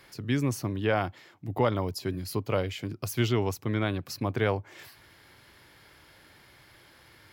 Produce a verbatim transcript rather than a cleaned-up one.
С бизнесом я буквально вот сегодня с утра еще освежил воспоминания, посмотрел